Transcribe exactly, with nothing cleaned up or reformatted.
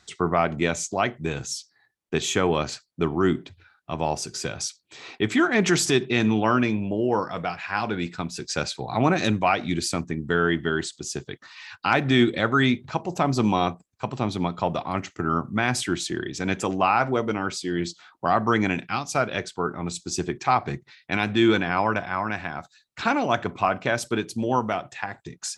to provide guests like this that show us the root of all success. If you're interested in learning more about how to become successful, I want to invite you to something very, very specific. I do every couple times a month, a couple times a month called the Entrepreneur Master Series. And it's a live webinar series where I bring in an outside expert on a specific topic. And I do an hour to hour and a half, kind of like a podcast, but it's more about tactics